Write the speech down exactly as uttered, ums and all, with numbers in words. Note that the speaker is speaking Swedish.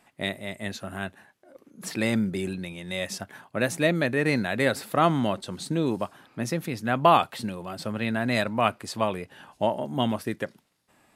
en, en sån här slembildning i näsan. Och det slemmet det rinner dels framåt som snuva, men sen finns den här baksnuvan som rinner ner bak i svalget. Och man måste lite